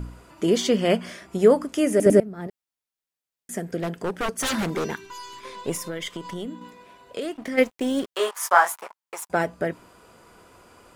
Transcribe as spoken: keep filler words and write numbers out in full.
उद्देश्य है योग के जरिए मानसिक संतुलन को प्रोत्साहन देना। इस वर्ष की थीम एक धरती एक स्वास्थ्य इस बात पर